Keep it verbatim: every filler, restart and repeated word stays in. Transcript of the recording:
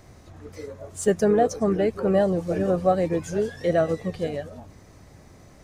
Cet homme-là tremblait qu'Omer ne voulût revoir Élodie et la reconquérir.